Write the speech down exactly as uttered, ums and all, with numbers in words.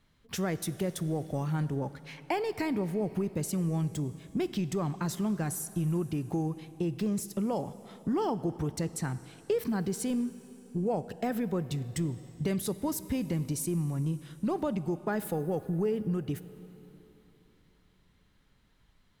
try to get work or handwork. Any kind of work wey person wan do, make e do am as long as e no dey go against law. Law go protect am. If na the same work everybody do, dem suppose pay dem the same money. Nobody go kpai for work wey no dey